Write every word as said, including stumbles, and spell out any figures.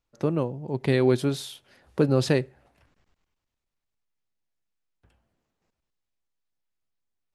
¿no? ¿O qué? O eso es, pues no sé.